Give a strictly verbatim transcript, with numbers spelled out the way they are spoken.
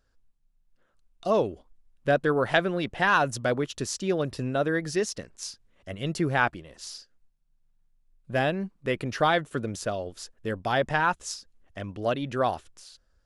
Oh, that there were heavenly paths by which to steal into another existence, and into happiness. Then they contrived for themselves their bypaths and bloody draughts.